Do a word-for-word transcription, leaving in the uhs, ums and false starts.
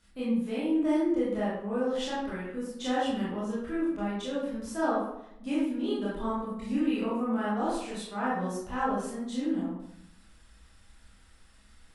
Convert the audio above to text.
In vain then did that royal shepherd, whose judgment was approved by Jove himself, give me the palm of beauty over my lustrous rivals Pallas and Juno.